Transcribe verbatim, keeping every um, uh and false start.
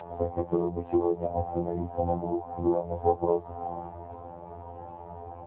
Я хотел бы сегодня остановиться на двух главных вопросах.